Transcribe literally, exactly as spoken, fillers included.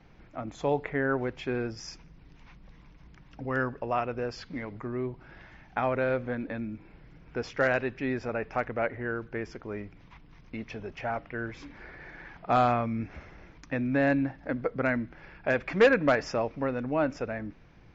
on soul care, which is where a lot of this, you know, grew out of, and, and the strategies that I talk about here, basically each of the chapters. Um, and then, but, but I'm, I have committed myself more than once that I'm